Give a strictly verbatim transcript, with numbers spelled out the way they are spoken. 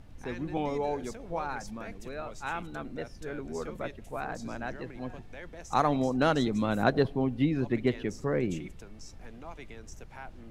Said we want all your Quad money. Well, I'm not necessarily worried about your Quad money. I just want you, I don't want none of your money. I just want Jesus to get your praise.